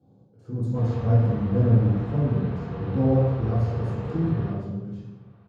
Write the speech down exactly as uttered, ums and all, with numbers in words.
fünfundzwanzig weitere Männer, die gefangen sind. Dort, die hast du das vertrieben, also durch